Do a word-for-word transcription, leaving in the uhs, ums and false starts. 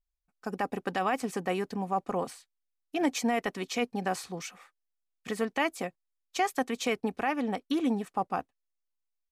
когда преподаватель задает ему вопрос и начинает отвечать, не дослушав. В результате часто отвечает неправильно или не впопад.